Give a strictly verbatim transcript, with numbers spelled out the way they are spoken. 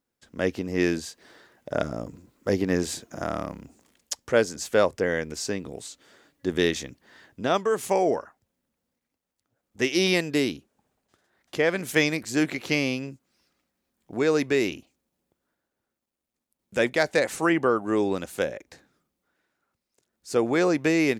making his um, making his um, presence felt there in the singles division. Number four, the E and D. Kevin Phoenix, Zuka King, Willie B. They've got that Freebird rule in effect. So Willie B and